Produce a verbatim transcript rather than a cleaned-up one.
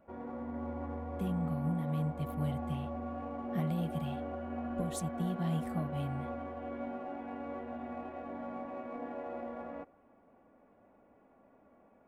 Tengo una mente fuerte, alegre, positiva y joven.